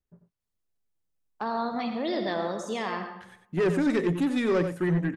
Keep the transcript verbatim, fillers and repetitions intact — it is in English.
Um, I heard of those, yeah. Yeah, I feel like it gives you like three hundred